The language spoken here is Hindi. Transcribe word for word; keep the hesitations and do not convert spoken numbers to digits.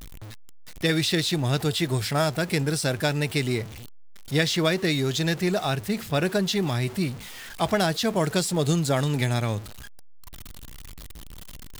त्याविषयीची महत्त्वाची घोषणा आता केंद्र सरकारने केली आहे. याशिवाय त्या योजनेतील आर्थिक फरकांची माहिती आपण आजच्या पॉडकास्टमधून जाणून घेणार आहोत.